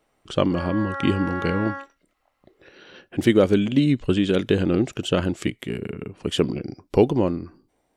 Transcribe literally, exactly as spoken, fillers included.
sammen med ham og give ham nogle gaver. Han fik i hvert fald lige præcis alt det, han ønskede sig. Han fik øh, for eksempel en Pokémon